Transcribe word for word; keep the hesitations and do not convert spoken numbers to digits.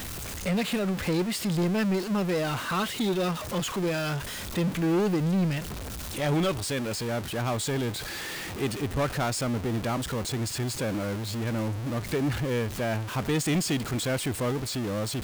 Anerkender du Papes dilemma mellem at være hardhitter og skulle være den bløde, venlige mand? Ja, hundrede procent. Altså, jeg, jeg har jo selv et, et, et podcast sammen med Benny Damsgaard, Tingens Tilstand, og jeg vil sige, han er jo nok den, øh, der har bedst indset i Konservative Folkeparti, og også i